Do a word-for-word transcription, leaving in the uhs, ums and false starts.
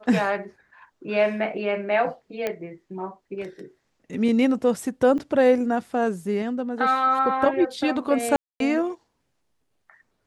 E é, e é Melquiades, Malquiades. Menino, torci tanto pra ele na Fazenda, mas ach- ficou Ah, tão eu metido quando também. saiu.